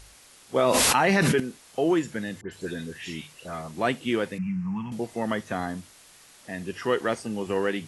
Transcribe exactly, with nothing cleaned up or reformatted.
Well, I had been always been interested in the Sheik. Uh, like you, I think he was a little before my time, and Detroit wrestling was already